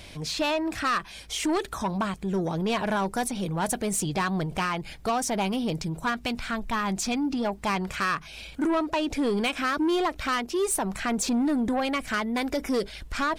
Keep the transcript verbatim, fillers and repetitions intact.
เช่นค่ะชุดของบาทหลวงเนี่ยเราก็จะเห็นว่าจะเป็นสีดำเหมือนกันก็แสดงให้เห็นถึงความเป็นทางการเช่นเดียวกันค่ะรวมไปถึงนะคะมีหลักฐานที่สำคัญชิ้นหนึ่งด้วยนะคะนั่นก็คือภาพ